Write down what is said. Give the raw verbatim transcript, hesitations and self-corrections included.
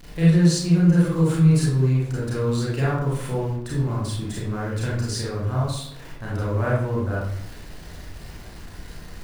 It is even difficult for me to believe that there was a gap of full two months between my return to Salem House and the arrival of Beth.